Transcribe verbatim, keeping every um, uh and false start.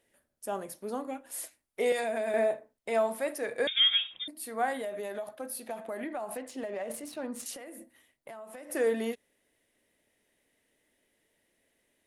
C'est un exposant, quoi. Et, euh, et en fait, eux, tu vois, il y avait leur pote super poilu, bah en fait, il l'avait assis sur une chaise. Et en fait, euh, les